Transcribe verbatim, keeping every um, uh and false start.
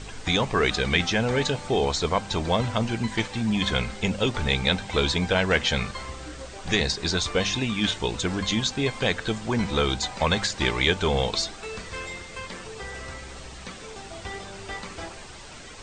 The operator may generate a force of up to one hundred fifty newton in opening and closing direction. This is especially useful to reduce the effect of wind loads on exterior doors.